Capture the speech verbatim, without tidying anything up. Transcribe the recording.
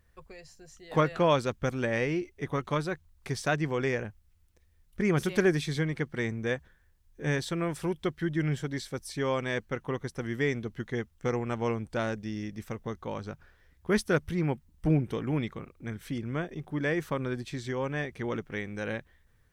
questo, sì, qualcosa per lei e qualcosa che sa di volere. Prima sì. Tutte le decisioni che prende eh, sono frutto più di un'insoddisfazione per quello che sta vivendo, più che per una volontà di, di fare qualcosa. Questo è il primo punto, l'unico nel film, in cui lei fa una decisione che vuole prendere.